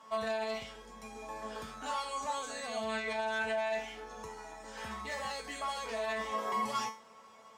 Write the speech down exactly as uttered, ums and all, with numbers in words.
day. Love Rosie, oh my God, hey. Yeah, that be my game.